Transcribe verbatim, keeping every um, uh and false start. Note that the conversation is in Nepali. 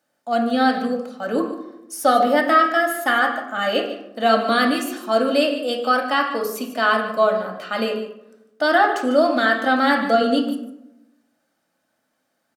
अन्य रूपहरू सभ्यताका साथ आए र मानिसहरूले एकअर्काको सिकार गर्न थाले, तर ठुलो मात्रामा दैनिक